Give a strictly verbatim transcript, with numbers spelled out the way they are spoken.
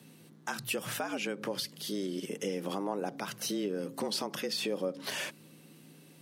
Arthur Farge pour ce qui est vraiment la partie euh, concentrée sur euh,